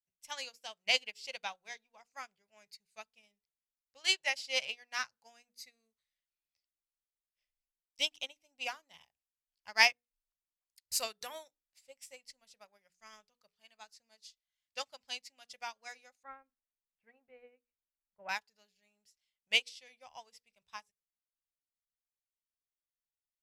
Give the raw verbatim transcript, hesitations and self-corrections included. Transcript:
telling yourself negative shit about where you are from, you're going to fucking believe that shit, and you're not going to think anything beyond that. All right? So don't fixate too much about where you're from. Don't complain about too much. Don't complain too much about where you're from. Dream big. Go after those dreams. Make sure you're always speaking positive.